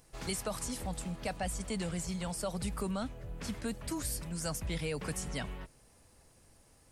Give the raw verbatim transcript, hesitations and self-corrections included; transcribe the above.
Les sportifs ont une capacité de résilience hors du commun qui peut tous nous inspirer au quotidien.